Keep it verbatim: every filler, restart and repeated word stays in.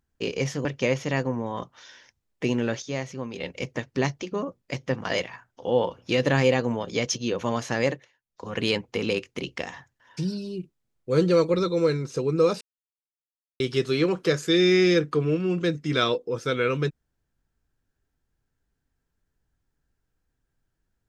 Eh, eso porque a veces era como tecnología así como, miren, esto es plástico, esto es madera. Oh, y otras era como, ya chiquillos, vamos a ver corriente eléctrica. Sí, bueno, yo me acuerdo como en segundo básico y que tuvimos que hacer como un, un ventilador, o sea, no era un ventilador,